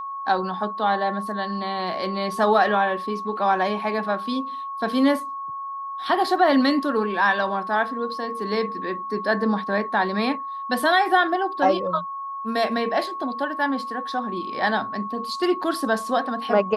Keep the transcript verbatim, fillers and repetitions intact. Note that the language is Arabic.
او نحطه على مثلا آه، نسوق له على الفيسبوك او على اي حاجه. ففي ففي ناس حاجه شبه المنتور وال- لو ما تعرفي الويب سايتس اللي هي بت- بت- بتقدم محتويات تعليميه. بس انا عايزه اعمله بطريقه ايوه، ما, ما يبقاش انت مضطر تعمل اشتراك شهري. انا انت تشتري الكورس بس وقت ما تحب.